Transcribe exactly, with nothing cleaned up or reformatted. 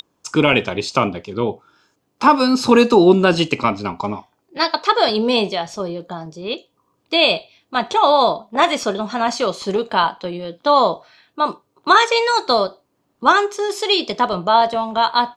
作られたりしたんだけど、多分それと同じって感じなのかな。なんか多分イメージはそういう感じで、まあ今日なぜそれの話をするかというと、まあマージンノートワン、ツー、スリーって多分バージョンがあっ